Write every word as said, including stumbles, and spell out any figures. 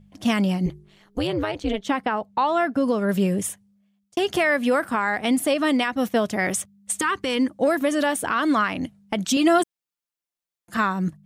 Canyon. We invite you to check out all our Google reviews. Take care of your car and save on Napa filters. Stop in or visit us online at genos dot com.